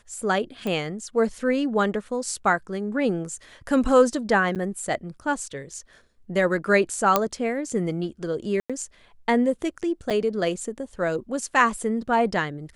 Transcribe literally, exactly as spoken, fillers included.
slight hands were three wonderful sparkling rings composed of diamonds set in clusters. There were great solitaires in the neat little ears, and the thickly plaited lace at the throat was fastened by a diamond